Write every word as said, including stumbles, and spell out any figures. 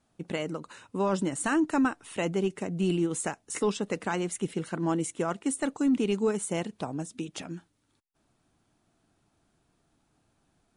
I predlog. Vožnja sankama Frederika Diliusa. Slušate Kraljevski filharmonijski orkestar kojim diriguje ser Thomas Beecham.